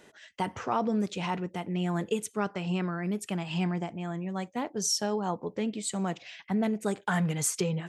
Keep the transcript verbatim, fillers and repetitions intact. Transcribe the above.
that problem that you had with that nail, and it's brought the hammer and it's going to hammer that nail. And you're like, that was so helpful. Thank you so much. And then it's like, I'm going to stay now